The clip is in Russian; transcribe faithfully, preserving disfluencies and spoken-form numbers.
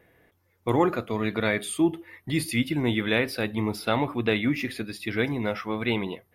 Роль, которую играет Суд, действительно является одним из самых выдающихся достижений нашего времени.